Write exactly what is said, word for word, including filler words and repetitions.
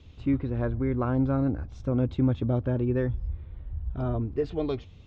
too, because it has weird lines on it. I still know too much about that either. Um, this one looks